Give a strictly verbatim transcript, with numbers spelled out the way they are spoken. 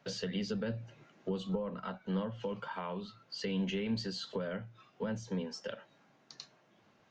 Elizabeth was born at Norfolk House, Saint James's Square, Westminster.